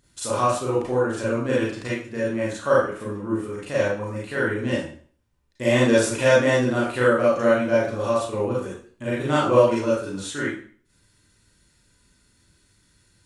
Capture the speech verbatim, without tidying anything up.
so hospital porters had omitted to take the dead man's carpet from the roof of the cab when they carried him in. And as the cabman did not care about driving back to the hospital with it, and it could not well be left in the street,